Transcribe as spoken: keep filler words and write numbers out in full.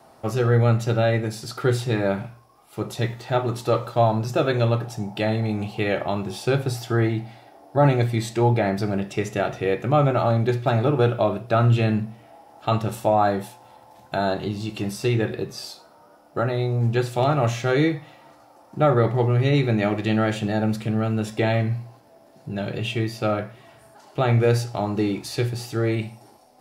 How's everyone today? This is Chris here for tech tablets dot com. Just having a look at some gaming here on the Surface three, running a few store games I'm going to test out here. At the moment I'm just playing a little bit of Dungeon Hunter five, and as you can see that it's running just fine. I'll show you. No real problem here, even the older generation Adams can run this game, no issues. So playing this on the Surface three